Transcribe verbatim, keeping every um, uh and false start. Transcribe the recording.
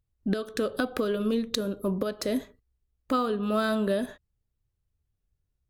Doktor Apollo Milton Obote, Paul Mwanga